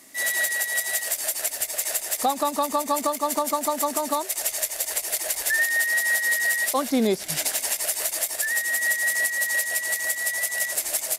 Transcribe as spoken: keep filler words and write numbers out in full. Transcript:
Komm, komm, komm, komm, komm, komm, komm, komm, komm, komm, komm, komm, komm. Und die nächsten.